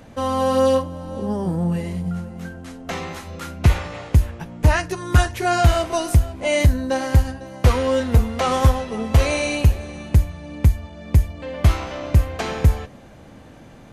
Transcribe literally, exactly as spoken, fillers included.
away. I packed up my troubles and I'm throwing them all away.